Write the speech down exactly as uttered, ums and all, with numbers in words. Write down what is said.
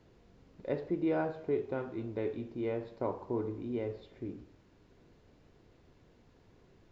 S P D R Straits Times Index E T F stock code is E S three